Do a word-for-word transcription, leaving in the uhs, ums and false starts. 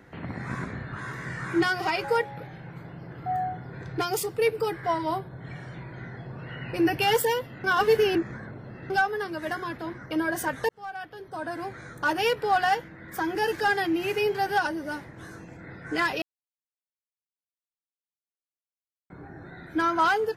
நாங்க ஹைகோர்ட் நாங்க supreme court போவோம். இந்த கேஸ அவதி நாங்க விட மாட்டோம். என்னோட சட்ட போராட்டம் தொடரும். அதே போல சங்கருக்கான நீதின்றது அதுதான். நான் வாழ்ந்து